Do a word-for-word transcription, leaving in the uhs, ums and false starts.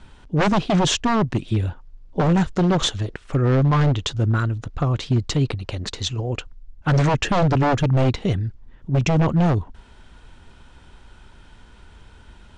Whether he restored the ear, or left the loss of it for a reminder to the man of the part he had taken against his lord, and the return the Lord had made him, we do not know.